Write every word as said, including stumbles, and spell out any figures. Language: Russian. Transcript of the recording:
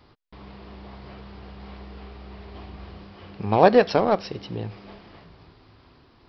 Молодец, овации тебе.